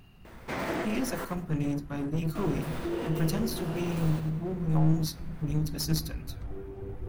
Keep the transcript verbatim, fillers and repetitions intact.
He is accompanied by Li Kui, who pretends to be Wu Yong's mute assistant.